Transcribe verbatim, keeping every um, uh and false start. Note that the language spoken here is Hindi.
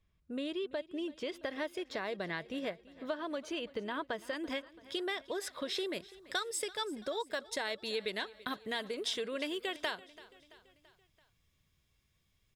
मेरी पत्नी जिस तरह से चाय बनाती है वह मुझे इतना पसंद है कि मैं उस खुशी में कम से कम दो कप चाय पिए बिना अपना दिन शुरू नहीं करता।